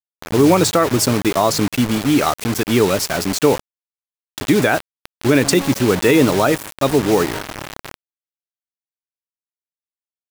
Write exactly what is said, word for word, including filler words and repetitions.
but we want to start with some of the awesome PvE options that E O S has in store. To do that, we're going to take you through a day in the life of a warrior.